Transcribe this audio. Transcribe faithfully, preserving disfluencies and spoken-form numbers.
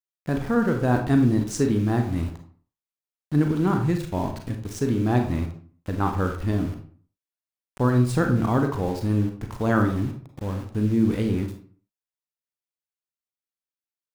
had heard of that eminent city magnate, and it was not his fault if the city magnate had not heard of him. For in certain articles in the Clarion or the New Age,